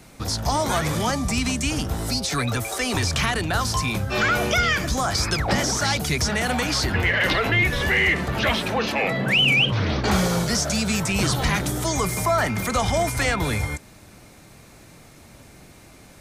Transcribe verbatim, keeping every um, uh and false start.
It's all on one D V D, featuring the famous Cat and Mouse team. Plus, the best sidekicks in animation. If he ever needs me, just whistle. This D V D is packed full of fun for the whole family.